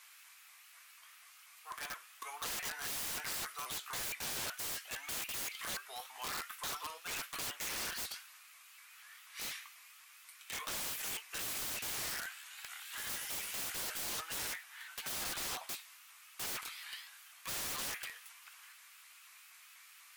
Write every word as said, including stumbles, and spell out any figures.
We're going to go right in the center of those gray dots and make a purple mark for a little bit of contrast. Do I think this is here? That's on there? Not at all. But I like it.